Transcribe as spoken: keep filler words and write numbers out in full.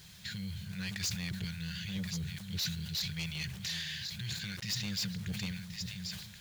najkasneje pa na jugovzhodu Slovenije. No, hkrati s tem se bo potem